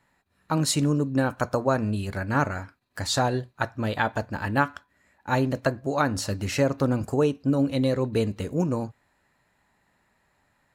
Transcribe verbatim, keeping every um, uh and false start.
Ang sinunog na katawan ni Ranara, kasal at may apat na anak, ay natagpuan sa disyerto ng Kuwait noong Enero twenty-one,